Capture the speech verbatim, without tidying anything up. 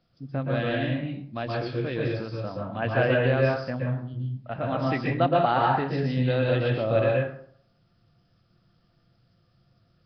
também, mas foi feia a situação. Mas aí já tem um, uma segunda parte assim, da, da história